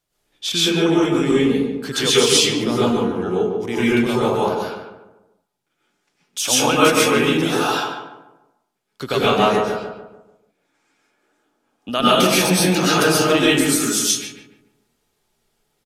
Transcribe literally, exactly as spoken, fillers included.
실내보고 있는 노인이 그지없이 우는 얼굴로 우리를 돌아보았다. 정말 별일이다. 그가 말했다. 나는 평생 다른 사람의 뉴스를 수집해